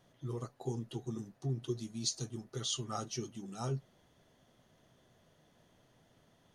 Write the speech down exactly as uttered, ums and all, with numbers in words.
lo racconto con un punto di vista di un personaggio o di un altro?